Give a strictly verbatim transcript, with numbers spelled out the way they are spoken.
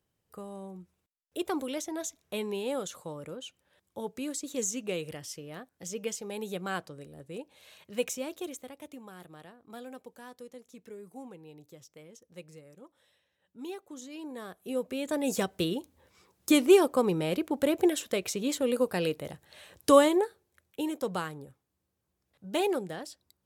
Ήταν που λες ένας ενιαίος χώρος, ο οποίος είχε ζίγκα υγρασία, ζίγκα σημαίνει γεμάτο δηλαδή, δεξιά και αριστερά κάτι μάρμαρα, μάλλον από κάτω ήταν και οι προηγούμενοι ενοικιαστές, δεν ξέρω, μία κουζίνα η οποία ήταν γιαπή και δύο ακόμη μέρη που πρέπει να σου τα εξηγήσω λίγο καλύτερα. Το ένα είναι το μπάνιο. Μπαίνοντας,